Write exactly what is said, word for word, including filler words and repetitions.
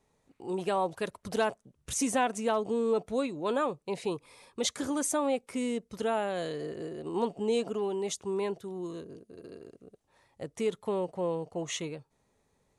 Miguel Albuquerque poderá precisar de algum apoio ou não, enfim. Mas que relação é que poderá Montenegro, neste momento, ter com, com, com o Chega?